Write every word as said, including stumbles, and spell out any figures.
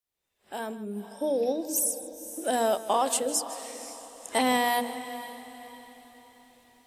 um, halls, uh, arches, and